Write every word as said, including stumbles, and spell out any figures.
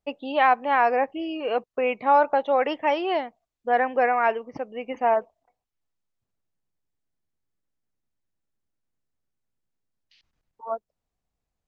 कि आपने आगरा की अ, पेठा और कचौड़ी खाई है, गरम गरम आलू की सब्जी के साथ। बहुत